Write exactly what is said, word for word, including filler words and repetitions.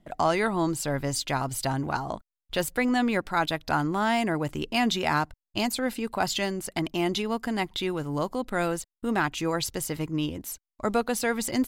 Get all your home service jobs done well. Just bring them your project online or with the Angie app, answer a few questions, and Angie will connect you with local pros who match your specific needs. Or book a service instantly